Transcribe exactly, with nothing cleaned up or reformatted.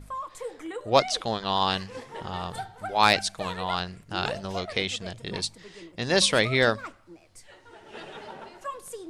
what's going on, um, why it's going on uh, in the location that it is. And this right here,